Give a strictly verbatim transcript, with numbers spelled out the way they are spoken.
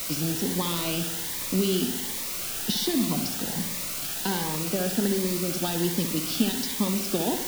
reasons why we should homeschool. Um, there are so many reasons why we think we can't homeschool.